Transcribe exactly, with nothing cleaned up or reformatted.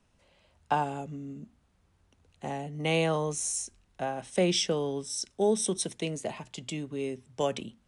um, uh, nails, uh, facials, all sorts of things that have to do with body.